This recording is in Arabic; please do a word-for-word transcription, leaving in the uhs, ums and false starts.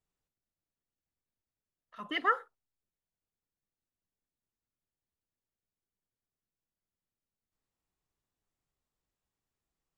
خطيبها.